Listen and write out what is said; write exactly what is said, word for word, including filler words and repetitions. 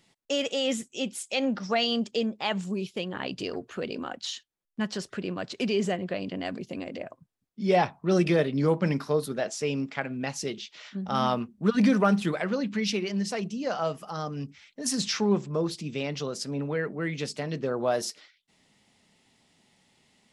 it is, it's ingrained in everything I do pretty much. Not just pretty much, it is ingrained in everything I do. Yeah, really good. And you open and close with that same kind of message. Mm-hmm. Um, really good run through. I really appreciate it. And this idea of, um, this is true of most evangelists. I mean, where, where you just ended there was,